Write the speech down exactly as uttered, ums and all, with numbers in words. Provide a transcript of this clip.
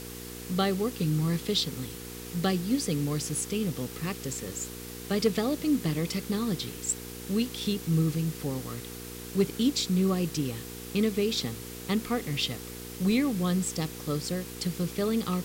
By working more efficiently, by using more sustainable practices, by developing better technologies, we keep moving forward. With each new idea, innovation, and partnership, we're one step closer to fulfilling our